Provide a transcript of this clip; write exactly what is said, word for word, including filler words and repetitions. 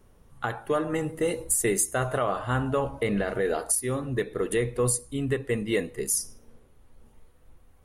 Actualmente se está trabajando en la redacción de proyectos independientes.